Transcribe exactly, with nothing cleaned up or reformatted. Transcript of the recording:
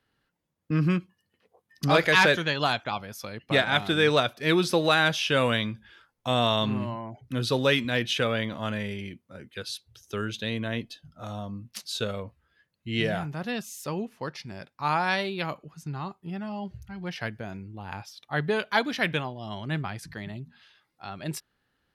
Mm-hmm. Like I said, after they left, obviously. But, yeah, after um, they left, it was the last showing. Um, oh. It was a late night showing on a, I guess, Thursday night. Um, so yeah, Man, that is so fortunate. I uh, was not, you know, I wish I'd been last. I be, I wish I'd been alone in my screening. Um, and